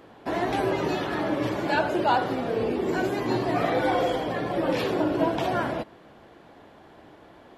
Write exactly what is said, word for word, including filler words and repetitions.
आपसे बात नहीं करेंगी।